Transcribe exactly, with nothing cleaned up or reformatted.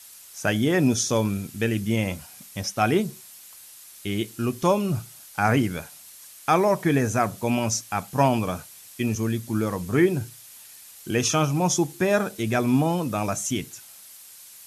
Ça y est, nous sommes bel et bien installés et l'automne arrive. Alors que les arbres commencent à prendre une jolie couleur brune, les changements s'opèrent également dans l'assiette.